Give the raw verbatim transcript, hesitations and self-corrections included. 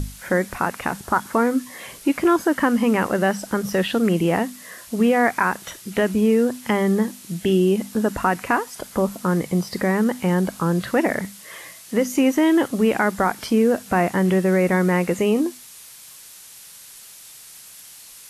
preferred podcast platform. You can also come hang out with us on social media. We are at W N B the podcast, both on Instagram and on Twitter. This season, we are brought to you by Under the Radar magazine.